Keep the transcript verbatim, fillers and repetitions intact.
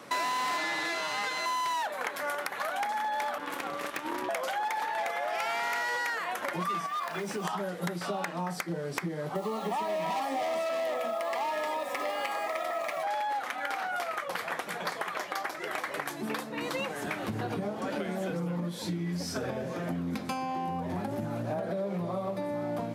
This is, this is her, her son Oscar is here. Everyone can say hi, Oscar! Hi, Oscar! She said,